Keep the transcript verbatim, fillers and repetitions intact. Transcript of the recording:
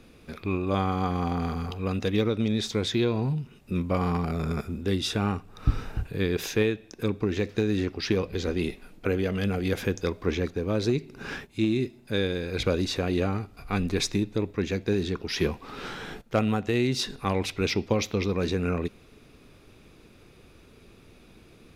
L'anterior administració va deixar fet el projecte d'execució, és a dir, prèviament havia fet el projecte bàsic i es va deixar ja enllestit el projecte d'execució. Tanmateix, als pressupostos de la Generalitat